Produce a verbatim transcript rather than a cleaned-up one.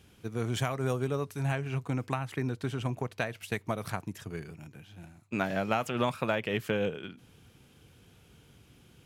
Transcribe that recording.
We zouden wel willen dat het in huizen zou kunnen plaatsvinden tussen zo'n korte tijdsbestek, maar dat gaat niet gebeuren. Dus, uh... Nou ja, laten we dan gelijk even